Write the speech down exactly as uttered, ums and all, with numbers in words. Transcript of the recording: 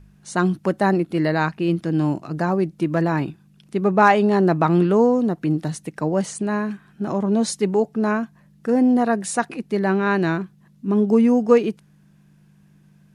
sangputan iti lalaki into no agawid ti balay. Ti babae nga nabanglo, napintas ti kawas na, naornos ti buok na, ken naragsak iti langana, mangguyugoy iti